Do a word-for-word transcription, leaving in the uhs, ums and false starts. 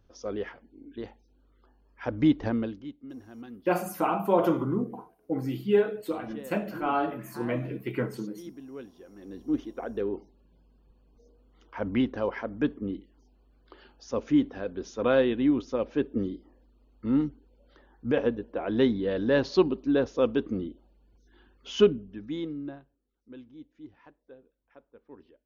صالح مليح حبيتها ما لقيت منها منج. Das ist Verantwortung genug, um sie hier zu einem zentralen Instrument entwickeln zu müssen. ما ينجموش يتعدوه. حبيتها وحبتني صفيتها بسرايري وصافتني بعدت عليا لا صبت لا صابتني سد بينا ما لقيت فيه حتى حتى فرجة.